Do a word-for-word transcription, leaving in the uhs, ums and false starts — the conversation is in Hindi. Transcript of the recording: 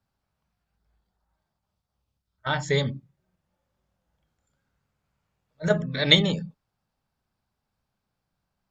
हाँ सेम। मतलब नहीं नहीं,